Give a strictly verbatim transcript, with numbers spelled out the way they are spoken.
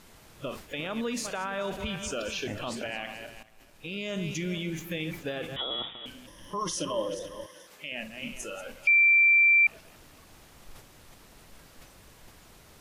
the family style pizza should come back? And do you think that personal pan pizza